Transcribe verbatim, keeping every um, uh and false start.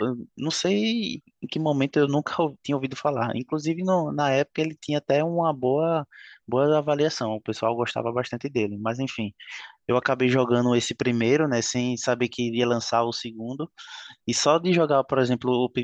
eu não sei em que momento eu nunca ou- tinha ouvido falar. Inclusive, no- na época ele tinha até uma boa, boa avaliação. O pessoal gostava bastante dele. Mas enfim, eu acabei jogando esse primeiro, né, sem saber que iria lançar o segundo. E só de jogar, por exemplo, o,